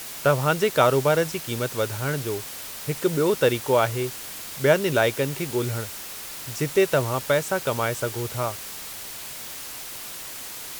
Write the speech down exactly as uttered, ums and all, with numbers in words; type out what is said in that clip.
तव्हां जे कारोबार जी क़ीमत वधाइण जो हिकु ॿियो तरीक़ो आहे ॿियनि इलाइक़नि खे ॻोल्हणु जिते तव्हां पैसा कमाए सघो था।